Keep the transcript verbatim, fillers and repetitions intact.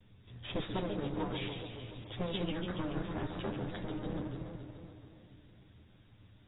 shifting your emotion, changing your color faster than